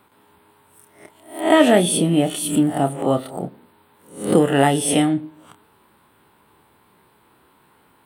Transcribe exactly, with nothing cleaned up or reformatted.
Leżaj się jak świnka w błotku, turlaj się.